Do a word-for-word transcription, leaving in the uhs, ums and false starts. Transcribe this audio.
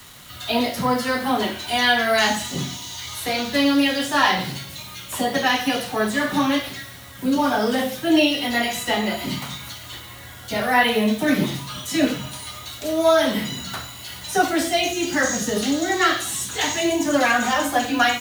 Aim it towards your opponent and rest. Same thing on the other side. Set the back heel towards your opponent. We want to lift the knee and then extend it. Get ready in three, two, one. So for safety purposes, when we're not stepping into the roundhouse like you might